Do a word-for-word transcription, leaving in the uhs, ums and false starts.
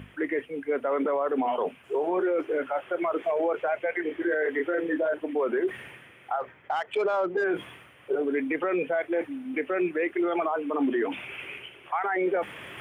அப்ளிகேஷனுக்கு தகுந்தவாறு மாறும். ஒவ்வொரு கஸ்டமருக்கும் ஒவ்வொரு சேட்டலைட்டும் டிஃப்ரெண்ட் இதாக இருக்கும்போது ஆக்சுவலாக வந்து டிஃப்ரெண்ட் சேட்டலைட் டிஃப்ரெண்ட் வெஹிக்கிள் வேணும் லான்ச் பண்ண முடியும். ஆனால் இங்கே